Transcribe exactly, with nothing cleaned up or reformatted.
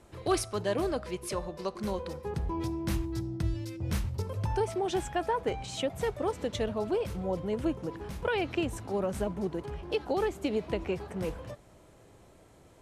Ось подарунок від цього блокноту. Хтось може сказати, що це просто черговий модний виклик, про який скоро забудуть, і користі від таких книг